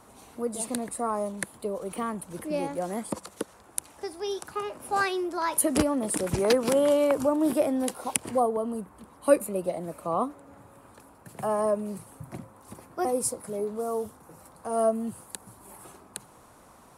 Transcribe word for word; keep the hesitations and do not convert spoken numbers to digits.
We're just yeah. going to try and do what we can, to be completely yeah. honest. Because we can't find, like... To be honest with you, we when we get in the car... Well, when we hopefully get in the car, um, basically we'll... Um,